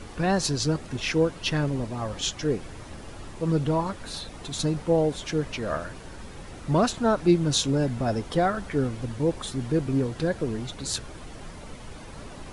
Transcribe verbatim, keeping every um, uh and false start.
passes up the short channel of our street, from the docks to Saint Paul's churchyard, must not be misled by the character of the books the bibliothecaries display.